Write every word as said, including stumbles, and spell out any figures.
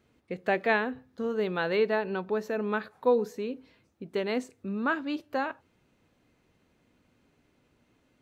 que está acá, todo de madera, no puede ser más cozy y tenés más vista